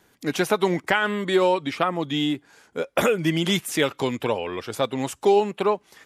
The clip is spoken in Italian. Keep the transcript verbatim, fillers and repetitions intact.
c'è stato un cambio, diciamo, di, eh, di milizie al controllo, c'è stato uno scontro